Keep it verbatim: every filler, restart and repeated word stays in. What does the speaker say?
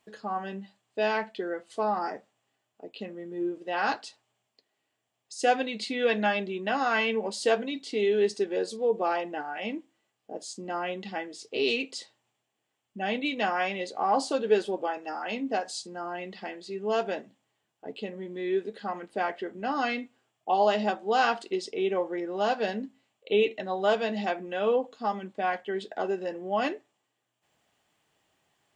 the common factor of five. I can remove that. seventy-two and ninety-nine, well, seventy-two is divisible by nine. That's nine times eight. ninety-nine is also divisible by nine. That's nine times eleven. I can remove the common factor of nine. All I have left is eight over eleven. eight and eleven have no common factors other than one.